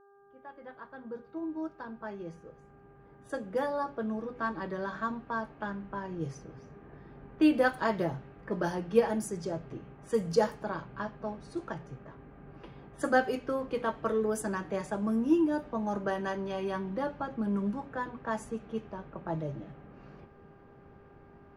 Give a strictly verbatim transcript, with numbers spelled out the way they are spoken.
Kita tidak akan bertumbuh tanpa Yesus. Segala penurutan adalah hampa tanpa Yesus. Tidak ada kebahagiaan sejati, sejahtera, atau sukacita. Sebab itu kita perlu senantiasa mengingat pengorbanannya yang dapat menumbuhkan kasih kita kepadanya.